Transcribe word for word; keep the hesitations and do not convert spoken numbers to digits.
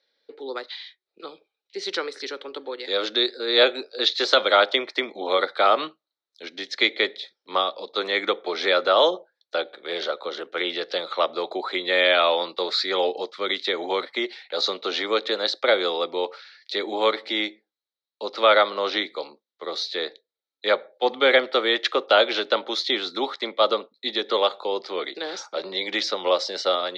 manipulovať. No, ty si čo myslíš o tomto bode? Ja vždy, ja ešte sa vrátim k tým úhorkám. Vždycky, keď ma o to niekto požiadal, tak vieš, akože príde ten chlap do kuchyne a on tou sílou otvorí tie uhorky. Ja som to v živote nespravil, lebo tie uhorky otváram nožíkom. Proste ja podberem to viečko tak, že tam pustíš vzduch, tým pádom ide to ľahko otvoriť. Yes. A nikdy som vlastne sa ani